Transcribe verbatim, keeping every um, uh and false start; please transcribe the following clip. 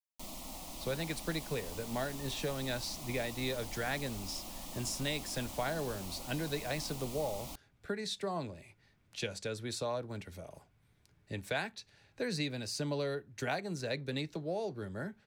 So I think it's pretty clear that Martin is showing us the idea of dragons and snakes and fireworms under the ice of the wall pretty strongly, just as we saw at Winterfell. In fact, there's even a similar dragon's egg beneath the wall rumor